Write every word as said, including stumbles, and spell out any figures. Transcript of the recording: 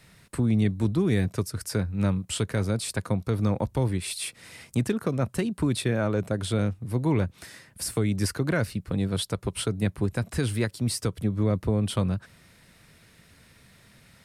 płynie buduje to, co chce nam przekazać, taką pewną opowieść. Nie tylko na tej płycie, ale także w ogóle w swojej dyskografii, ponieważ ta poprzednia płyta też w jakimś stopniu była połączona